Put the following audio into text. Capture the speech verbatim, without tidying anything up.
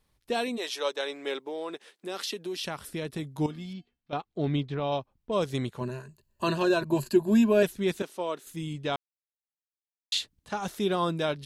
در این اجرا در این ملبورن نقش دو شخصیت گلی و امید را بازی می کنند. آنها در گفتگویی با اس بی اس فارسی در تأثیر آن در